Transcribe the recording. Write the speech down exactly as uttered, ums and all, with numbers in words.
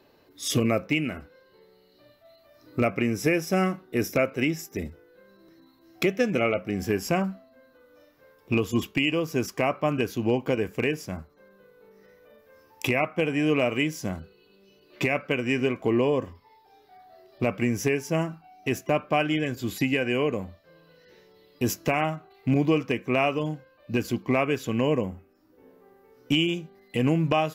Sonatina. La princesa está triste. ¿Qué tendrá la princesa? Los suspiros escapan de su boca de fresa, que ha perdido la risa, que ha perdido el color. La princesa está pálida en su silla de oro. Está mudo el teclado de su clave sonoro. Y en un vaso